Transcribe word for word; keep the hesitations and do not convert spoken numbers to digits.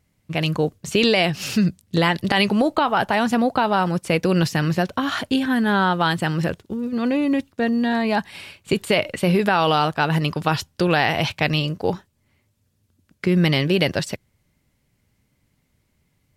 niin kuin silleen, tai niin kuin mukavaa, tai on se mukavaa, mutta se ei tunnu semmoiselta, ah ihanaa, vaan semmoiselta, no niin nyt mennään. Ja sitten se, se hyvä olo alkaa vähän niin kuin vasta tulee ehkä niin kuin kymmenen viisitoista sekuntia.